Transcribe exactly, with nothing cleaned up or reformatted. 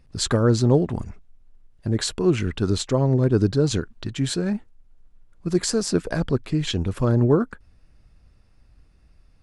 The scar is an old one. An exposure to the strong light of the desert, did you say? With excessive application to fine work?